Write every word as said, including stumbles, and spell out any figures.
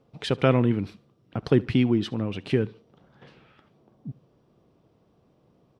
except I don't even, I played Pee Wees when I was a kid.